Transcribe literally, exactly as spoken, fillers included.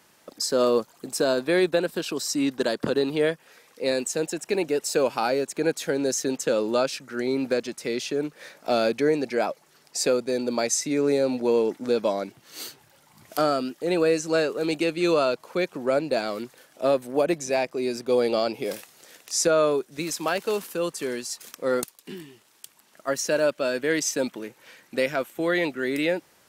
So it's a very beneficial seed that I put in here, and since it's going to get so high, it's going to turn this into lush green vegetation uh, during the drought. So then the mycelium will live on. Um, anyways, let, let me give you a quick rundown of what exactly is going on here. So these mycofilters or are set up uh, very simply. They have four ingredient,